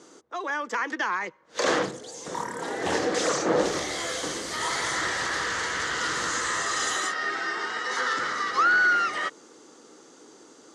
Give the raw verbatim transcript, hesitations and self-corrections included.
Oh, well, time to die.